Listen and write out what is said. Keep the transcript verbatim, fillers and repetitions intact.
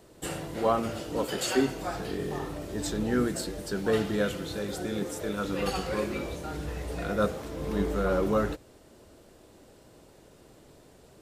one of its feet. It's a new, it's, it's a baby, as we say, still it still has a lot of problems uh, that we've uh, worked